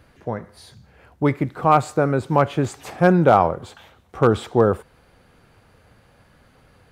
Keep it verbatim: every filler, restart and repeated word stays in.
points. We could cost them as much as ten dollars per square foot.